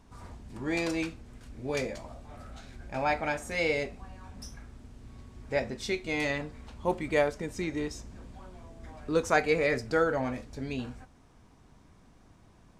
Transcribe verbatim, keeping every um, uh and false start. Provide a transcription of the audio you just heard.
really well. And like when I said that the chicken, hope you guys can see this, looks like it has dirt on it to me.